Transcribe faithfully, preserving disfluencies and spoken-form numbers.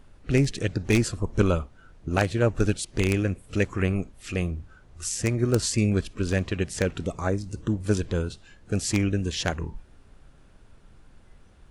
Placed at the base of a pillar, lighted up with its pale and flickering flame, the singular scene which presented itself to the eyes of the two visitors concealed in the shadow.